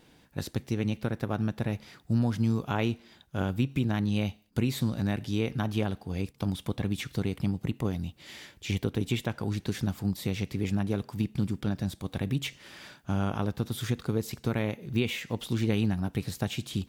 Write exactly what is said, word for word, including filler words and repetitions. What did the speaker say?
respektíve niektoré tie wattmetre umožňujú aj vypínanie prísunu energie na diaľku, hej, k tomu spotrebiču, ktorý je k nemu pripojený. Čiže toto je tiež taká užitočná funkcia, že ty vieš na diaľku vypnúť úplne ten spotrebič, ale toto sú všetko veci, ktoré vieš obslúžiť aj inak. Napríklad stačí ti